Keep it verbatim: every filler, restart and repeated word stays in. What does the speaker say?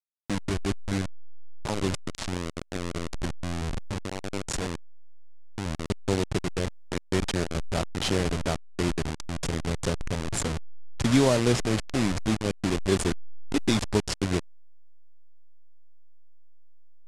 You are listeners, please, we want you to visit these books for your